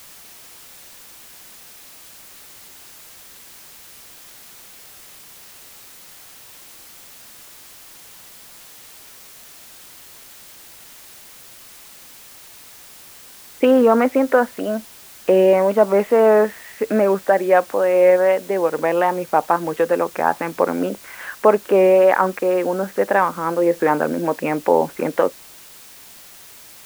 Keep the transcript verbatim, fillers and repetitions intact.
Sí, yo me siento así. Eh, muchas veces me gustaría poder devolverle a mis papás mucho de lo que hacen por mí, porque aunque uno esté trabajando y estudiando al mismo tiempo, siento